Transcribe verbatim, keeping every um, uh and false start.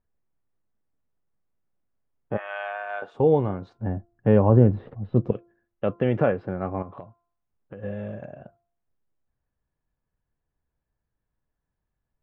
えー、そうなんですね。えー、初めて知った。ちょっとやってみたいですね、なかなか。え